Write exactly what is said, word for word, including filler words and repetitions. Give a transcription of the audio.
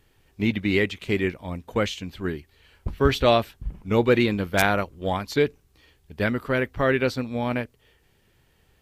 need to be educated on question three. First off, nobody in Nevada wants it. The Democratic Party doesn't want it.